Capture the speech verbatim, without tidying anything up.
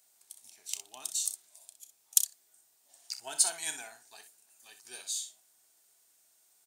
Okay, so once, once I'm in there, like, like this,